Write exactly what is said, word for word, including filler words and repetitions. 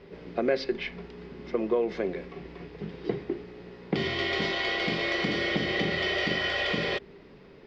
A message from Goldfinger.